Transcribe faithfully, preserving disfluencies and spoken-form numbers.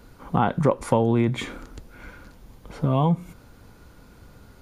like drop foliage. So